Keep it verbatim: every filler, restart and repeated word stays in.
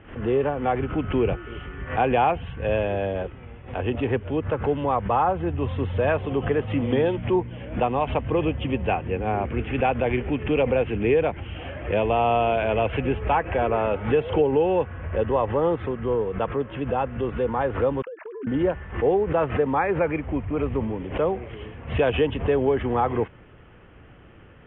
na agricultura. Aliás, é, a gente reputa como a base do sucesso, do crescimento da nossa produtividade. A produtividade da agricultura brasileira, ela, ela se destaca, ela descolou é, do avanço do, da produtividade dos demais ramos da economia ou das demais agriculturas do mundo. Então, se a gente tem hoje um agro